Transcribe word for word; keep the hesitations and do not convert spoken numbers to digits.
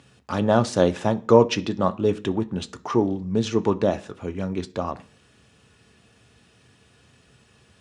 I now say, thank God she did not live to witness the cruel, miserable death of her youngest daughter.